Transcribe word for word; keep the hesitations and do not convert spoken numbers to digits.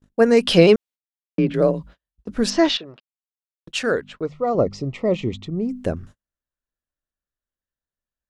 When they came to the cathedral, the procession came to the church with relics and treasures to meet them.